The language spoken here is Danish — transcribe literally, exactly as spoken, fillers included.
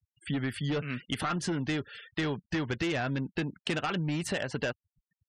fire v fire mm. i fremtiden. Det er, jo, det, er jo, det er jo, hvad det er, men den generelle meta, altså der